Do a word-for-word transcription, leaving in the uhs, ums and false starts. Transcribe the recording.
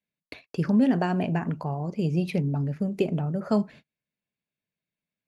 Thì không biết là ba mẹ bạn có thể di chuyển bằng cái phương tiện đó được không?